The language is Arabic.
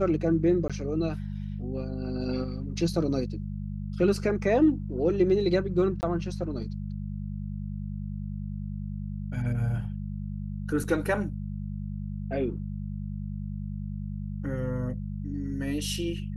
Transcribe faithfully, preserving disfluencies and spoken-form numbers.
اللي كان بين برشلونه ومانشستر يونايتد خلص كام كام، وقول لي مين اللي جاب الجون بتاع مانشستر يونايتد. آه، خلص كام كام؟ ايوه آه، ماشي